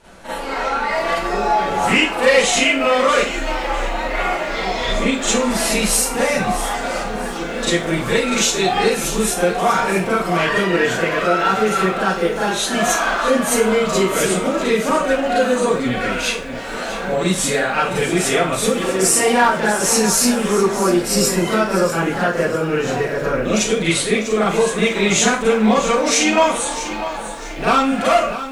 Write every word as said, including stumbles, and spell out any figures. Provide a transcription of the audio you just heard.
Vitreșin noroi! Niciun sistem! Ce priveliște dezgustătoare! Întocmai, domnule judecător, aveți dreptate, dar știți, înțelegeți... Presupun că e foarte multă dezordine pe aici. Poliția ar trebui să ia măsuri? Să ia, dar sunt singurul polițist în toată localitatea, domnule judecător. Nu știu, districtul a fost neglijat în mod rușinos. Dar